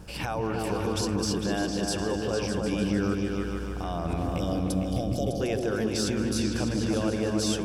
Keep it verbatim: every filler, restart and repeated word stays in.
Howard, for hosting this event. It's a real pleasure to be here. Um, and parenthetically, if there are any students who come into the audience